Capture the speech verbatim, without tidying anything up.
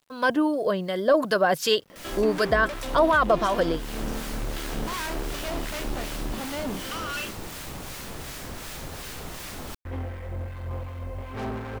ꯃꯔꯨ ꯑꯣꯏꯅ ꯂꯧꯗꯕ ꯑꯁꯤ ꯎꯕꯗ ꯑꯋꯥꯕ ꯐꯥꯎꯍꯜꯂꯤ꯫